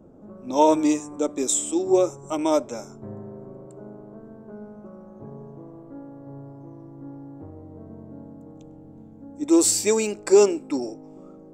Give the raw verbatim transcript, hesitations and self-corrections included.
Nome da pessoa amada. E do seu encanto